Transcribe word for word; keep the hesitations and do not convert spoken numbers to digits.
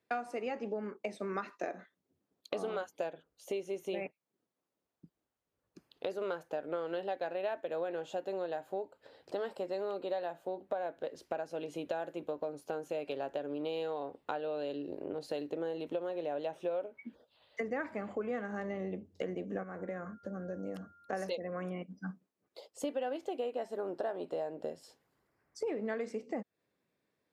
No, sería tipo, un, es un máster. Es oh. un máster, sí, sí, sí. sí. Es un máster, no, no es la carrera, pero bueno, ya tengo la F U C. El tema es que tengo que ir a la F U C para, para solicitar tipo constancia de que la terminé o algo del, no sé, el tema del diploma que le hablé a Flor. El tema es que en julio nos dan el, el diploma, creo, tengo entendido, a la sí. ceremonia y eso. Sí, pero viste que hay que hacer un trámite antes. Sí, ¿no lo hiciste?